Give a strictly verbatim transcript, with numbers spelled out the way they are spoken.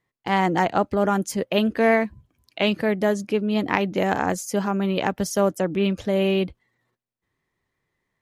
and I upload onto Anchor. Anchor does give me an idea as to how many episodes are being played.